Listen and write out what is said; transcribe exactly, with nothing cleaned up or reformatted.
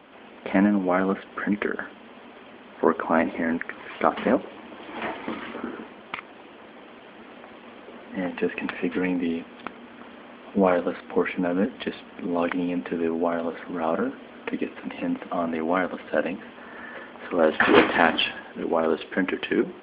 Canon wireless printer for a client here in Scottsdale. And just configuring the wireless portion of it, just logging into the wireless router to get some hints on the wireless settings so as to attach the wireless printer to.